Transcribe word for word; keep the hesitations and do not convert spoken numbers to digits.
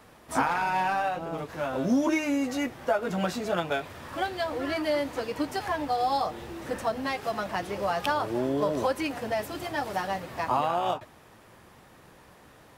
아, 그렇구나. 우리 집 닭은 정말 신선한가요? 그럼요. 우리는 저기 도축한 거 그 전날 거만 가지고 와서 뭐 거진 그날 소진하고 나가니까. 아.